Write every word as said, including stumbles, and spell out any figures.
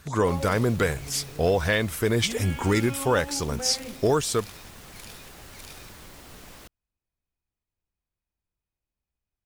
Grown diamond bands, all hand finished and graded for excellence. Or sub